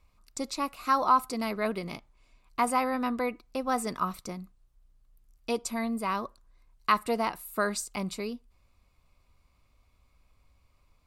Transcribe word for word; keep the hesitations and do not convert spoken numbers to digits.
to check how often I wrote in it, as I remembered it wasn't often. It turns out, after that first entry,